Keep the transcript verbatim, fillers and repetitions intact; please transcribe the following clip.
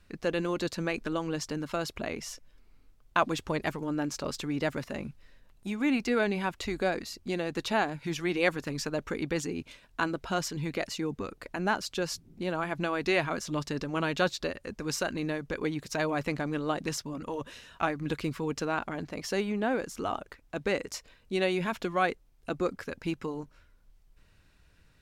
that in order to make the long list in the first place, at which point everyone then starts to read everything, you really do only have two goes. You know, the chair who's reading everything, so they're pretty busy, and the person who gets your book. And that's just, you know, I have no idea how it's allotted. And when I judged it, there was certainly no bit where you could say, oh, I think I'm going to like this one, or I'm looking forward to that or anything. So you know it's luck a bit. You know, you have to write a book that people